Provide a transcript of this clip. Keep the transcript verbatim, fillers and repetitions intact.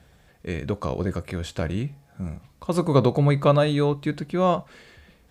えー、どっかお出かけをしたり、うん、家族がどこも行かないよっていう時は、